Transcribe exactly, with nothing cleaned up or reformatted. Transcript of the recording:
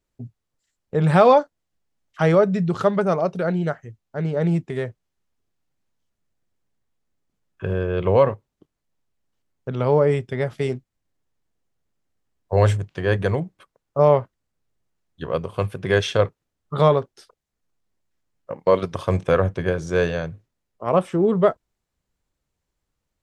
الهوا هيودي الدخان بتاع القطر انهي ناحيه، انهي انهي اتجاه؟ آه لورا. اللي هو ايه، اتجاه فين؟ هو مش في اتجاه الجنوب؟ اه. يبقى الدخان في اتجاه الشرق. غلط. امال الدخان ده هيروح اتجاه ازاي يعني؟ معرفش، قول بقى.